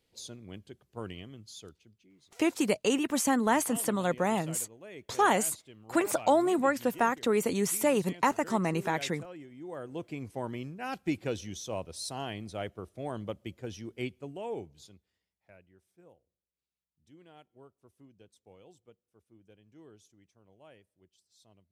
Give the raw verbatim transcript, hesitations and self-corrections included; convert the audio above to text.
went to Capernaum in search of Jesus. fifty to eighty percent less than similar brands. Plus, Quince only works with factories that use safe and ethical manufacturing. I tell you, you are looking for me not because you saw the signs I performed, but because you ate the loaves and had your fill. Do not work for food that spoils, but for food that endures to eternal life, which the Son of